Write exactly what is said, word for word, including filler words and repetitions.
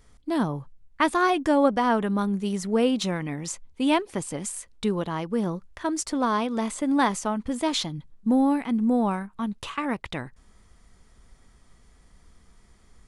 No, as I go about among these wage earners, the emphasis, do what I will, comes to lie less and less on possession, more and more on character.